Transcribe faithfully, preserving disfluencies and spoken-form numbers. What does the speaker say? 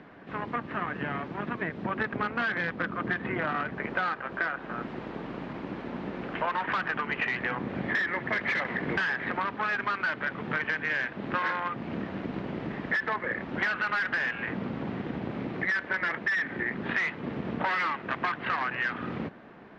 Sono Pazzaglia, vuoi sapere, potete mandare per cortesia il tritato a casa? O non fate domicilio? Sì, lo facciamo. Eh, se me lo potete mandare per, per gentilezza. Eh. E dov'è? Piazza Nardelli. Piazza Nardelli? Sì, quaranta, Pazzaglia.